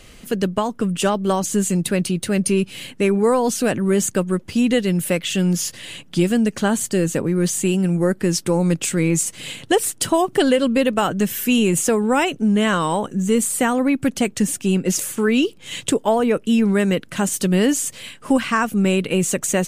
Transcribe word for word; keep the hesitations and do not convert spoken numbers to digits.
For the bulk of job losses in twenty twenty, they were also at risk of repeated infections given the clusters that we were seeing in workers' dormitories. Let's talk a little bit about the fees. So right now, this Salary Protector Scheme is free to all your eRemit customers who have made a successful